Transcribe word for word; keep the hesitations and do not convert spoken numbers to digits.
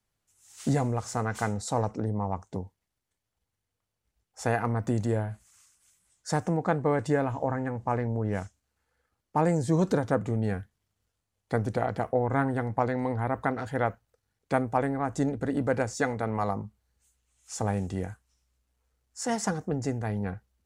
Ia melaksanakan sholat lima waktu. Saya amati dia. Saya temukan bahwa dialah orang yang paling mulia, paling zuhud terhadap dunia. Dan tidak ada orang yang paling mengharapkan akhirat dan paling rajin beribadah siang dan malam selain dia. Saya sangat mencintainya